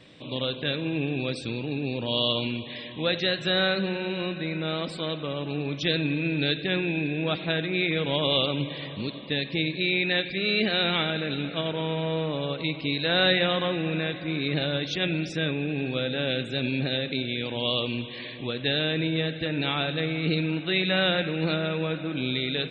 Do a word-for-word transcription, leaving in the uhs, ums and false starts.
وسرورا وجزاهم بما صبروا جنة وحريرا متكئين فيها على الأرائك لا يرون فيها شمسا ولا زمهريرا ودانية عليهم ظلالها وذللت